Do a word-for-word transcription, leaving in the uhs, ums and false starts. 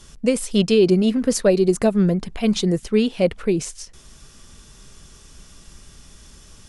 This he did, and even persuaded his government to pension the three head priests.